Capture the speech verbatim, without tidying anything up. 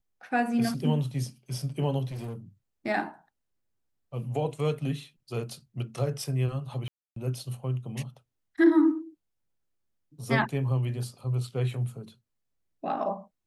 quasi Es noch sind immer die. noch diese, es sind immer noch diese, Ja, äh, wortwörtlich, seit mit dreizehn Jahren habe ich meinen letzten Freund gemacht. ja, Seitdem haben wir das, haben wir das gleiche Umfeld. wow.